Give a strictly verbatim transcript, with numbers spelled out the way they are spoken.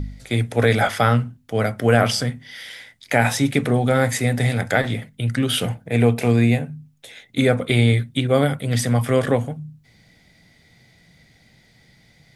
que por el afán, por apurarse, casi que provocan accidentes en la calle. Incluso el otro día iba, eh, iba en el semáforo rojo